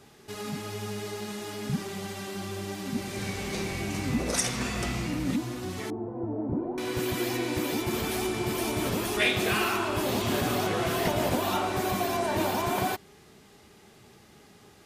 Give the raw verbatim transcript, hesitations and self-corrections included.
Great job!